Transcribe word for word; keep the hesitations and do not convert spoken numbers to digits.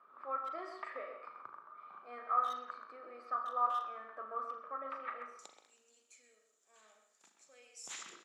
For this trick, and all you need to do is soft lock, and the most important thing is you need to um, place